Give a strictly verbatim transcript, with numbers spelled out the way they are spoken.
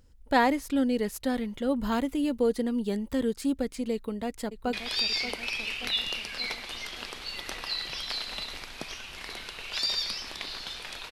పారిస్లోని రెస్టారెంట్లో భారతీయ భోజనం ఎంత రుచీపచీ లేకుండా చప్పగా